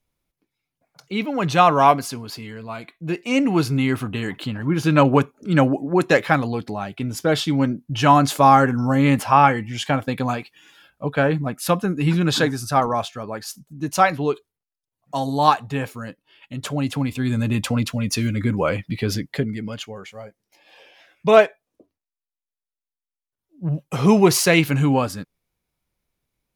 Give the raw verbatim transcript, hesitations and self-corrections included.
even when John Robinson was here, like the end was near for Derrick Henry. We just didn't know what, you know, what that kind of looked like. And especially when John's fired and Rand's hired, you're just kind of thinking like, okay, like something, he's going to shake this entire roster up. Like the Titans will look a lot different in twenty twenty-three than they did twenty twenty-two in a good way, because it couldn't get much worse. Right. But who was safe and who wasn't?